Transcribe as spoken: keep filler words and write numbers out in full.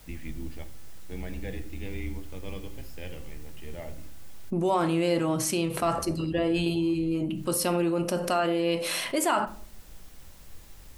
di fiducia. Quei manicaretti che avevi portato alla tua festa erano esagerati. Buoni, vero? Sì, infatti dovrei, possiamo ricontattare. Esatto.